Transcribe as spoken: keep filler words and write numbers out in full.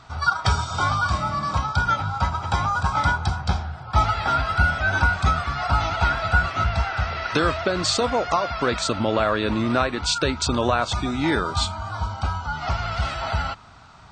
There have been several outbreaks of malaria in the United States in the last few years.